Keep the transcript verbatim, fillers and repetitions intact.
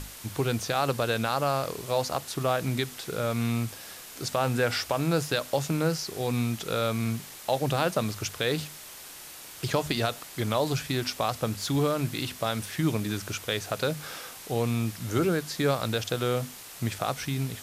Potenziale bei der NADA raus abzuleiten gibt. Ähm, es war ein sehr spannendes, sehr offenes und ähm, auch unterhaltsames Gespräch. Ich hoffe, ihr habt genauso viel Spaß beim Zuhören, wie ich beim Führen dieses Gesprächs hatte und würde jetzt hier an der Stelle mich verabschieden. Ich